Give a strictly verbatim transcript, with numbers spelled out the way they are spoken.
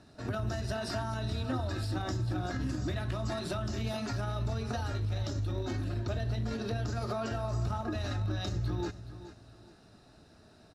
Promesas y no santas, mira cómo sonríen Cowboy Sargento, para teñir de rojo los pavimentos.